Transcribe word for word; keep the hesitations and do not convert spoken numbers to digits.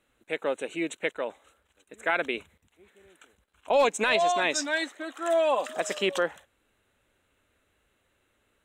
Pickerel, it's a huge pickerel. It's gotta be. Oh, it's nice, oh, it's nice. It's a nice pickerel. That's a keeper.